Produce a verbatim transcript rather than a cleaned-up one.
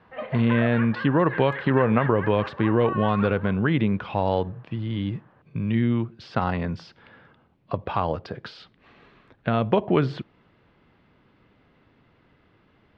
And he wrote a book. He wrote a number of books, but he wrote one that I've been reading called The New Science of Politics. The uh, book was